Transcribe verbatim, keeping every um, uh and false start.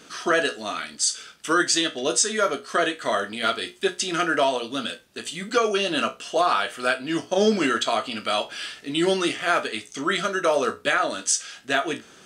credit lines. For example, let's say you have a credit card and you have a fifteen hundred dollar limit. If you go in and apply for that new home we were talking about and you only have a three hundred dollar balance, that would